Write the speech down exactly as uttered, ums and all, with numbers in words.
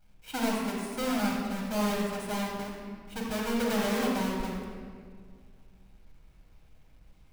She has lived so much in Florida society, she probably